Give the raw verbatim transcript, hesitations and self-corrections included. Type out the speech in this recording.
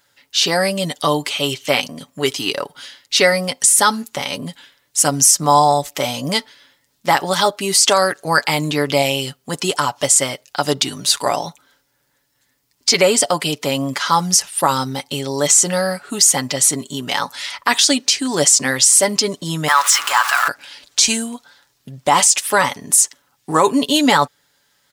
sharing an okay thing with you, sharing something, some small thing that will help you start or end your day with the opposite of a doom scroll. Today's okay thing comes from a listener who sent us an email. Actually, two listeners sent an email together. Two best friends wrote an email.